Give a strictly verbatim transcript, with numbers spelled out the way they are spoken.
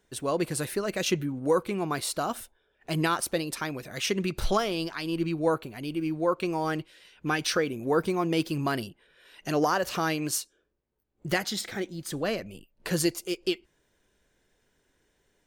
as well, because I feel like I should be working on my stuff and not spending time with her. I shouldn't be playing. I need to be working. I need to be working on my trading, working on making money. And a lot of times that just kind of eats away at me because it's, it, it,